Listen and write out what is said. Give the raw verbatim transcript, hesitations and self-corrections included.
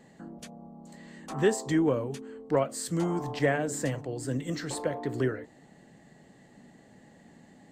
This duo brought smooth jazz samples and introspective lyrics.